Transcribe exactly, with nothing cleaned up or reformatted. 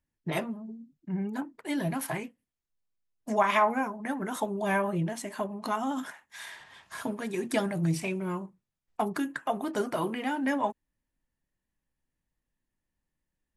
để nó ý là nó phải wow đó không? Nếu mà nó không wow thì nó sẽ không có không có giữ chân được người xem đâu. Ông cứ ông cứ tưởng tượng đi đó, nếu mà ông